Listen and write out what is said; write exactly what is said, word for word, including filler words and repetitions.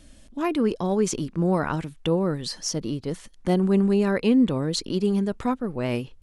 "Why do we always eat more out of doors," said Edith, "than when we are indoors eating in the proper way?